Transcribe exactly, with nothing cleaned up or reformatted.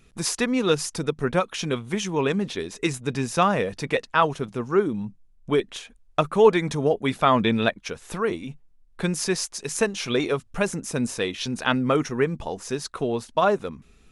The stimulus to the production of visual images is the desire to get out of the room, which, according to what we found in Lecture three, consists essentially of present sensations and motor impulses caused by them.